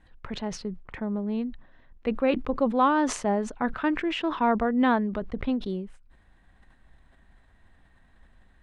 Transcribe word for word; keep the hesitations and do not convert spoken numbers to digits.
protested Tourmaline. The Great Book of Laws says our country shall harbor none but the Pinkies.